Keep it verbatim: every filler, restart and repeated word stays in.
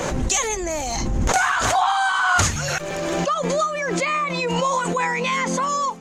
Get in there! Go blow your dad, you mullet-wearing asshole!